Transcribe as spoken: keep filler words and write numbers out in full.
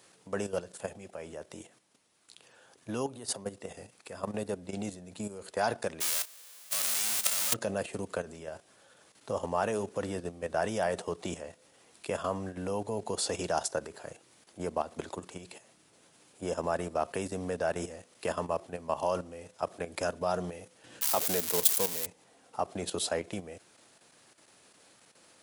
बड़ी गलतफहमी पाई जाती है। लोग ये समझते हैं कि हमने जब दीनी ज़िंदगी को इख्तियार कर लिया और दीन पर अमल करना शुरू कर दिया तो हमारे ऊपर ये जिम्मेदारी आयद होती है कि हम लोगों को सही रास्ता दिखाएं। ये बात बिल्कुल ठीक है। ये हमारी वाकई ज़िम्मेदारी है कि हम अपने माहौल में, अपने घर बार में, अपने दोस्तों में, अपनी सोसाइटी में